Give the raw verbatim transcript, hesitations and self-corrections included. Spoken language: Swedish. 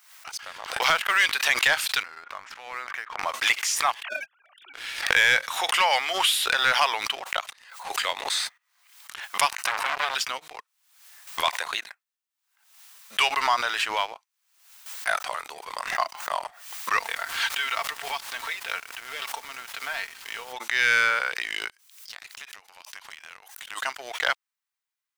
Spännande. Och här ska du inte tänka efter nu, utan svaren ska komma blixtsnabbt. Eh, chokladmos eller hallontårta? Chokladmos. Vattenskidor eller snowboard? Vattenskidor. Dobermann eller chihuahua? Jag tar en dobermann. Ja, ja. Bra. Du, apropå vattenskidor, du är välkommen ut till mig. För jag eh, är ju jäkligt bra på vattenskidor och du kan få åka